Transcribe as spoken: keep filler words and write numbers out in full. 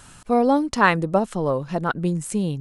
For a long time the buffalo had not been seen.